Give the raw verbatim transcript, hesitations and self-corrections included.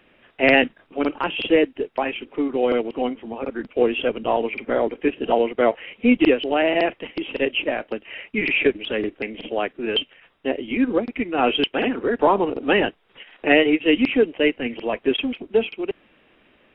And when I said that price of crude oil was going from one hundred forty-seven dollars a barrel to fifty dollars a barrel, he just laughed. He said, Chaplain, you shouldn't say things like this. Now, you recognize this man, a very prominent man. And he said, you shouldn't say things like this. This, this would